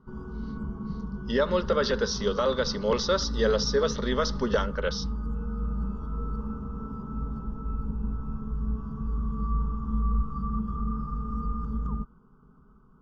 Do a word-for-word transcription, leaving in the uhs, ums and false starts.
Hi ha molta vegetació d'algues i molses i a les seves ribes pollancres.